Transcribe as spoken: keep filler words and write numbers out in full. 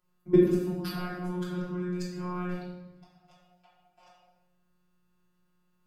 with the full track mode covering this guide.